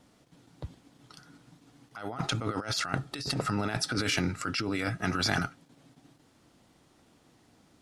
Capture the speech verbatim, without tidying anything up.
I want to book a restaurant distant from Lynette's position for Julia and Rosanna.